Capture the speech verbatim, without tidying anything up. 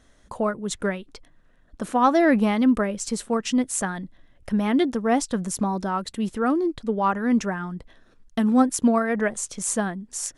court was great. The father again embraced his fortunate son, commanded the rest of the small dogs to be thrown into the water and drowned, and once more addressed his sons.